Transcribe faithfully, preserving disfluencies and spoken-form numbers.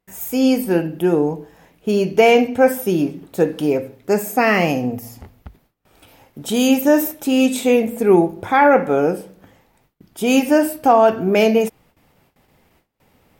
Caesar do, he then proceeded to give the signs. Jesus teaching through parables. Jesus taught many